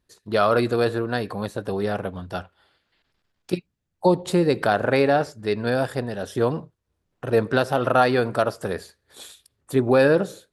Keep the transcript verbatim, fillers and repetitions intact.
Y ahora yo te voy a hacer una y con esta te voy a remontar. ¿Qué coche de carreras de nueva generación reemplaza al Rayo en Cars tres? Trip Weathers,